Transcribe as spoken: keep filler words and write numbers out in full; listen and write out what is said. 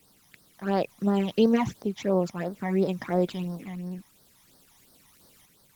like my A math teacher was like very encouraging and